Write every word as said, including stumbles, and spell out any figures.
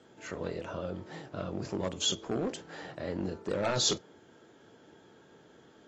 at home uh, with a lot of support, and that there are